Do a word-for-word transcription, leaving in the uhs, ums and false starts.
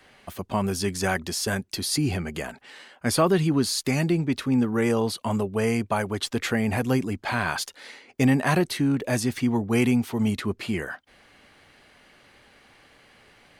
Upon the zigzag descent to see him again, I saw that he was standing between the rails on the way by which the train had lately passed, in an attitude as if he were waiting for me to appear.